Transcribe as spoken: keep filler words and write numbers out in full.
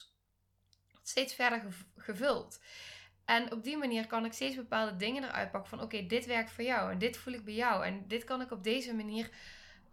steeds verder gevuld. En op die manier kan ik steeds bepaalde dingen eruit pakken van oké, okay, dit werkt voor jou en dit voel ik bij jou. En dit kan ik op deze manier